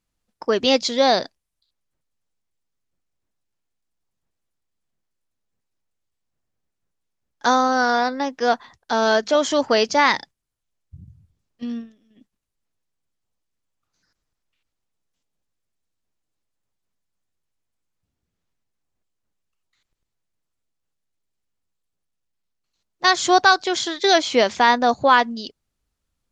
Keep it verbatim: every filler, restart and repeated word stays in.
鬼灭之刃。呃，那个呃，咒术回战。嗯，那说到就是热血番的话，你